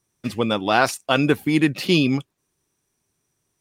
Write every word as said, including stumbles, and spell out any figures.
when the last undefeated team